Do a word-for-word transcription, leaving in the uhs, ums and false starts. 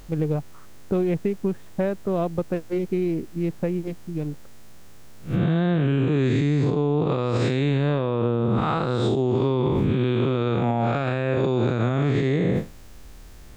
मिलेगा। तो ऐसे ही कुछ है, तो आप बताइए कि ये सही है कि गलत। नहीं, वो सही है और